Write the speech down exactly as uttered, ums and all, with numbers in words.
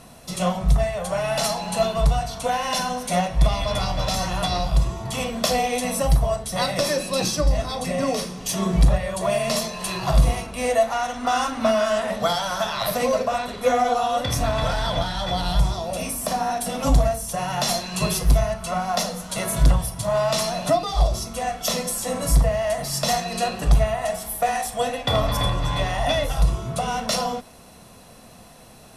You don't play around, cover much ground. Got baba baba baba. Getting paid is a forte. After this, let's show them how we do it. True play away. I can't get her out of my mind. Wow. I think about the girl all the time. Wow, wow, wow. East side to the west side. Push a fat rise, it's no surprise. Come on! She got tricks in the stash, stacking up the cash, fast when it comes to the gas. Hey.